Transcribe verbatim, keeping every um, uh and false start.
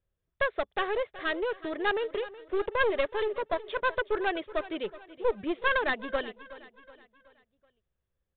ତ ସପ୍ତାହରେ ସ୍ଥାନୀୟ ଟୁର୍ଣ୍ଣାମେଣ୍ଟରେ ଫୁଟବଲ ରେଫରୀଙ୍କ ପକ୍ଷପାତପୂର୍ଣ୍ଣ ନିଷ୍ପତ୍ତିରେ ମୁଁ ଭୀଷଣ ରାଗିଗଲି।